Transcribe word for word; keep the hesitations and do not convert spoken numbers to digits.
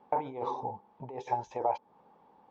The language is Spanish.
Viejo de San Sebastián.